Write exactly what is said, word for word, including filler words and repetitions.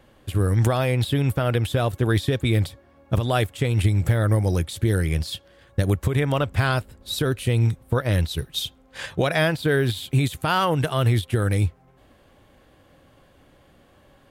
his room, Ryan soon found himself the recipient of a life-changing paranormal experience that would put him on a path searching for answers. What answers he's found on his journey